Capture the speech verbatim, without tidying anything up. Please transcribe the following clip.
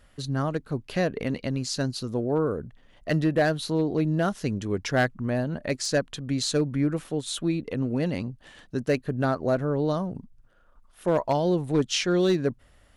was not a coquette in any sense of the word, and did absolutely nothing to attract men except to be so beautiful, sweet, and winning that they could not let her alone. For all of which surely the